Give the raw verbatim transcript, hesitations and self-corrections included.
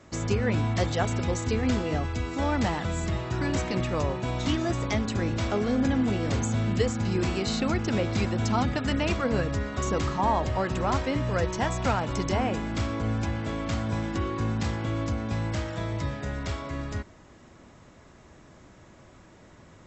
steering, adjustable steering wheel, floor mats, cruise control, keyless entry, aluminum wheels. This beauty is sure to make you the talk of the neighborhood. So call or drop in for a test drive today.